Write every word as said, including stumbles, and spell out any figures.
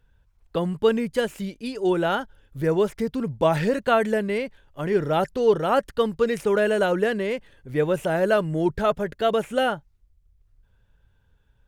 कंपनीच्या C E ओ ला व्यवस्थेतून बाहेर काढल्याने आणि रातोरात कंपनी सोडायला लावल्याने व्यवसायाला मोठा फटका बसला.